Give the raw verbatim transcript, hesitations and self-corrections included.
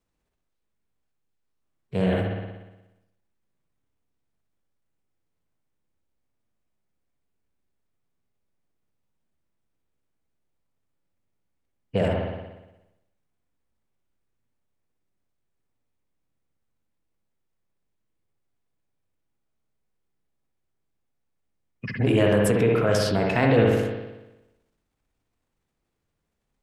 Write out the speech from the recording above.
Yeah. Yeah. Yeah, that's a good question. I kind of